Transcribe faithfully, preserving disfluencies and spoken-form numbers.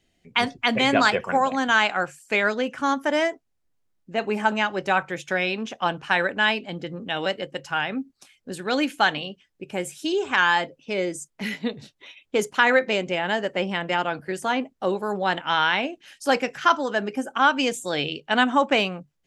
And and then like Coral and I are fairly confident that we hung out with Doctor Strange on Pirate Night and didn't know it at the time. It was really funny because he had his his pirate bandana that they hand out on cruise line over one eye. So like a couple of them, because obviously, and I'm hoping